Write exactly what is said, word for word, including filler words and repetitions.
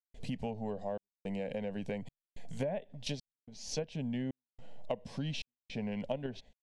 people who are harvesting it and everything. That just such a new appreciation and understanding